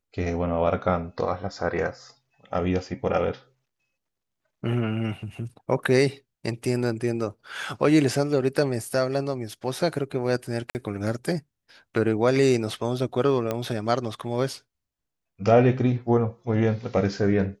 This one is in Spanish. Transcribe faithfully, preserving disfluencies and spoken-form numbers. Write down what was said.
que bueno, abarcan todas las áreas habidas y por haber. Mm, ok, entiendo, entiendo. Oye, Lisandro, ahorita me está hablando mi esposa, creo que voy a tener que colgarte, pero igual y nos ponemos de acuerdo, volvemos a llamarnos, ¿cómo ves? Dale, Cris, bueno, muy bien, me parece bien.